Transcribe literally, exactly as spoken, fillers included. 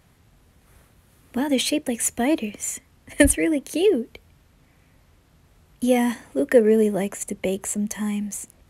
Wow, they're shaped like spiders. That's really cute. Yeah, Luca really likes to bake sometimes.